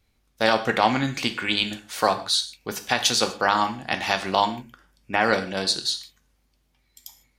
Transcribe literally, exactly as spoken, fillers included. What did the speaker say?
They are predominantly green frogs with patches of brown and have long, narrow noses.